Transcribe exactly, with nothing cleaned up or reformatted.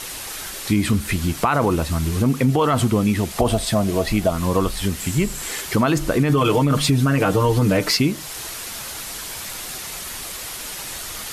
Στη Συμφική, πάρα πολλά σημαντικό. Δεν μπορώ να σου τονίσω πόσο σημαντικός ήταν ο ρόλος της Συμφικής. Και μάλιστα είναι το λεγόμενο ψήφισμα εκατόν ογδόντα έξι.